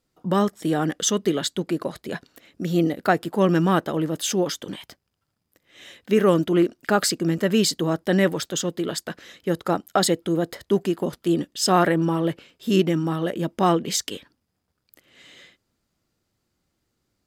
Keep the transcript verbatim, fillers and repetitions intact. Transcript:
Baltiaan sotilastukikohtia, mihin kaikki kolme maata olivat suostuneet. Viroon tuli kaksikymmentäviisituhatta neuvostosotilasta, jotka asettuivat tukikohtiin Saarenmaalle, Hiidenmaalle ja Paldiskiin.